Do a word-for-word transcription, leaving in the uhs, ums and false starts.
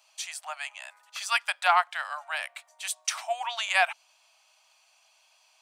she's living in. She's like the Doctor or Rick, just totally at